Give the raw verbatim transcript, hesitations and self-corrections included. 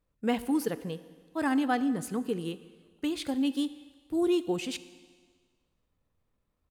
محفوظ رکھنے اور آنے والی نسلوں کے لیے پیش کرنے کی پوری کوشش